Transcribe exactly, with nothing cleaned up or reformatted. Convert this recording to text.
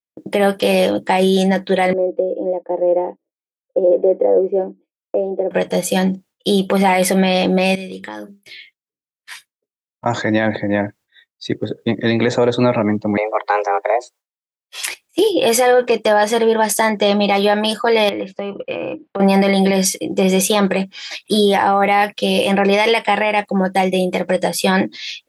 creo que caí naturalmente en la carrera eh, de traducción e interpretación y pues a eso me, me he dedicado. Ah, genial, genial. Sí, pues el inglés ahora es una herramienta muy importante, ¿no crees? Sí, es algo que te va a servir bastante. Mira, yo a mi hijo le, le estoy eh, poniendo el inglés desde siempre y ahora que en realidad la carrera como tal de interpretación